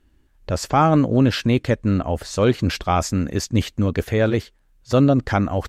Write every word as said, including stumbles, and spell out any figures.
Das Fahren ohne Schneeketten auf solchen Straßen ist nicht nur gefährlich, sondern kann auch